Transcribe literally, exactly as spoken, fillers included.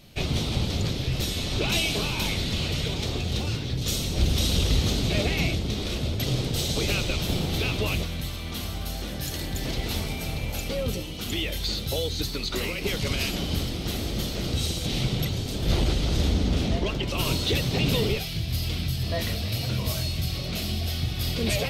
Flying high! Hey, hey! We have them. That one. Building. V X, all systems green. Right here, Command. Rockets on. Jet tangle here. Mega deployed. Construction.